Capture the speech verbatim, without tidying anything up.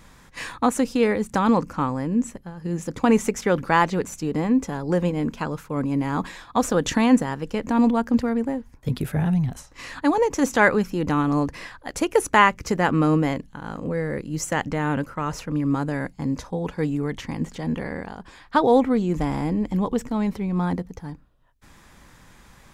Also here is Donald Collins, uh, who's a twenty-six-year-old graduate student uh, living in California now, also a trans advocate. Donald, welcome to Where We Live. Thank you for having us. I wanted to start with you, Donald. Uh, take us back to that moment uh, where you sat down across from your mother and told her you were transgender. Uh, how old were you then, and what was going through your mind at the time?